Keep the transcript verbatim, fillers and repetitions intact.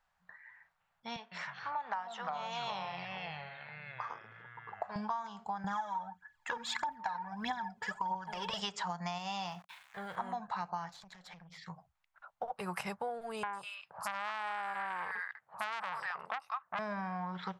네, 한번 나중에 그 건강이거나 좀 시간 남으면 그거 내리기 전에 응, 한번 응. 봐봐. 진짜 재밌어. 어, 이거 개봉이 화요일인가? 어, 그래서